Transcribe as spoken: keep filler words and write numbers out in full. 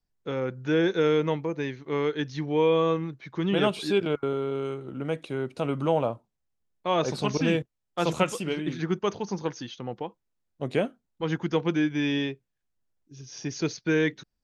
Euh, Dave- euh, non, pas Dave. Euh, Eddie One, plus connu, Mais il y a... non, tu sais, le, le mec, euh, putain, le blanc, là, Ah, avec son Central C. bonnet. Ah, j'écoute Central pas, C, bah oui. j'écoute pas trop Central C, je te mens pas. Ok. Moi, j'écoute un peu des, des... C'est suspect,